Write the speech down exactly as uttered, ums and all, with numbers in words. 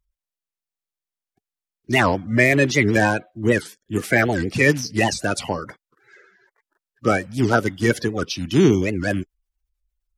Now, managing that with your family and kids, yes, that's hard. But you have a gift at what you do, and then